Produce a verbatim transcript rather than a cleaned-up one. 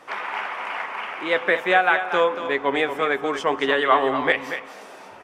Y especial acto de comienzo de curso, aunque ya llevamos un mes.